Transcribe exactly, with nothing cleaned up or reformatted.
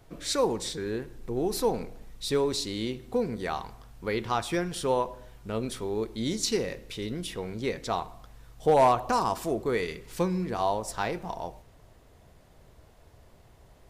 受持、读诵、修习、供养，为他宣说，能除一切贫穷业障，或大富贵、丰饶财宝。